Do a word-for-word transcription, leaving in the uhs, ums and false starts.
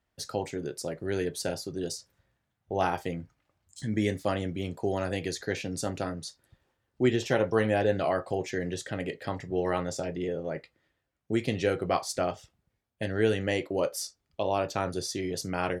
this culture that's like really obsessed with just laughing and being funny and being cool. And I think as Christians, sometimes we just try to bring that into our culture and just kind of get comfortable around this idea that like we can joke about stuff and really make what's a lot of times a serious matter